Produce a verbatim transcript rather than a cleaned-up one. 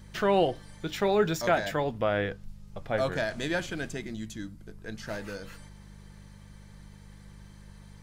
Troll. The troller just got okay. trolled by a Piper. Okay, maybe I shouldn't have taken YouTube and tried to